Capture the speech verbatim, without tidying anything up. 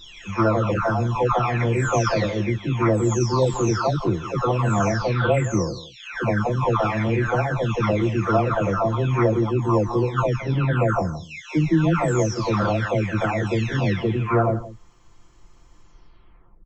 dua bertanding Copa America pada edisi dua ribu dua puluh satu setelah mengalahkan Brazil. Sedangkan Copa America akan kembali digelar pada tahun dua ribu dua puluh empat ini mendatang. Intinya Tagliafico merasa jika Argentina jadi juara